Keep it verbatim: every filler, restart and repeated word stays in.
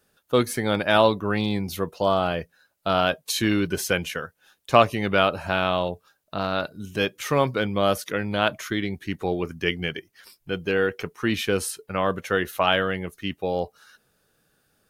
focusing on Al Green's reply uh, to the censure, talking about how uh, that Trump and Musk are not treating people with dignity, that they're capricious and arbitrary firing of people.